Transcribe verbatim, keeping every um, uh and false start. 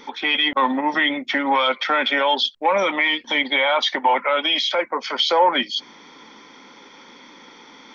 Katie, or moving to uh, Trent Hills, one of the main things they ask about are these type of facilities.